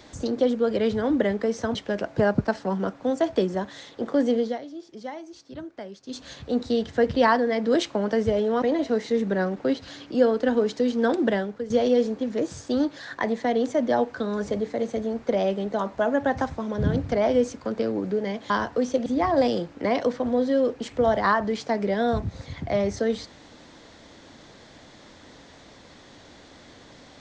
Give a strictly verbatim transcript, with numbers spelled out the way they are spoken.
Sim, que as blogueiras não brancas são pela plataforma, com certeza. Inclusive, já, já existiram testes em que, que foi criado, né, duas contas, e aí uma apenas rostos brancos e outra rostos não brancos. E aí a gente vê, sim, a diferença de alcance, a diferença de entrega. Então, a própria plataforma não entrega esse conteúdo, né? Os seguidores e além, né? O famoso explorar do Instagram, é, suas...